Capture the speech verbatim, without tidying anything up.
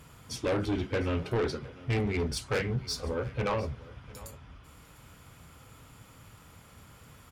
is largely dependent on tourism, mainly in spring, summer, and autumn.